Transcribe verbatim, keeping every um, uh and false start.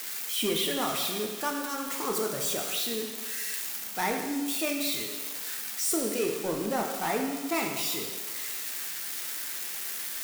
雪石老师刚刚创作的小诗《白衣天使》，送给我们的白衣战士。